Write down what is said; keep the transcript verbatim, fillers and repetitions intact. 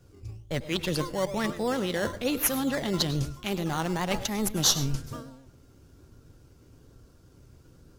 It features a four point four liter eight-cylinder engine and an automatic transmission.